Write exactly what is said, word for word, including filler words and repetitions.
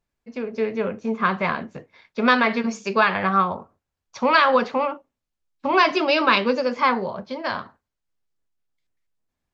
就就就经常这样子，就慢慢就习惯了。然后从来我从从来就没有买过这个菜，我真的。